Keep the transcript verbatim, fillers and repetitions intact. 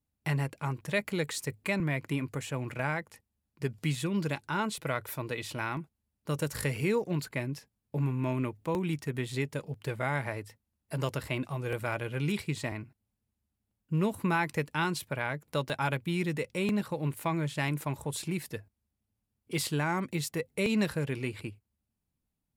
en het aantrekkelijkste kenmerk die een persoon raakt, de bijzondere aanspraak van de islam, dat het geheel ontkent om een monopolie te bezitten op de waarheid en dat er geen andere ware religie zijn. Nog maakt het aanspraak dat de Arabieren de enige ontvanger zijn van Gods liefde. Islam is de enige religie.